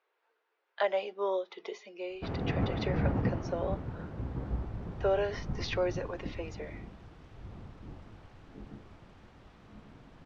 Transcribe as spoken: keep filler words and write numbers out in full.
Unable to disengage the trajector from the console, Thodas destroys it with a phaser.